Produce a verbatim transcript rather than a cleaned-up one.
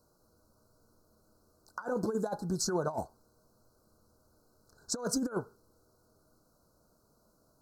I don't believe that could be true at all. So it's either